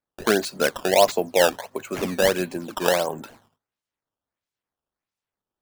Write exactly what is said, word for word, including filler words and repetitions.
appearance of that colossal bulk which was embedded in the ground.